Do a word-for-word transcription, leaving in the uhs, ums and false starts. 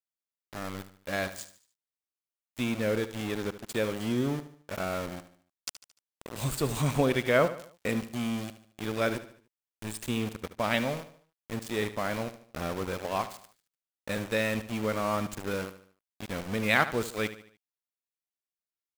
Um, as Dee noted, he ended up at Seattle U. Um, still a long way to go, and he, he led his team to the final, N C double A final, uh, where they lost. And then he went on to the, you know, Minneapolis Lake